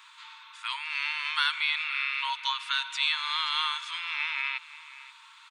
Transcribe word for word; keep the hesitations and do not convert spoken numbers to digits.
ثم من نطفة ثم